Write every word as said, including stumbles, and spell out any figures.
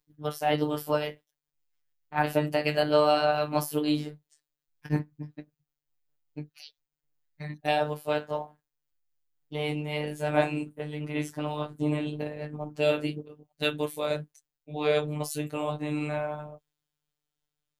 بورسعيد وبور فؤاد. عارف انت كده اللي هو مصر وإيجيبت. آه، بور فؤاد طبعا، لأن زمان الإنجليز كانوا واخدين ال- المنطقة دي، منطقة بور فؤاد، والمصريين كانوا واخدين